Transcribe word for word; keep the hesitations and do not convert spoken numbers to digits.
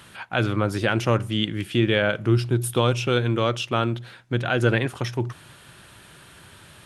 Also wenn man sich anschaut, wie, wie viel der Durchschnittsdeutsche in Deutschland mit all seiner Infrastruktur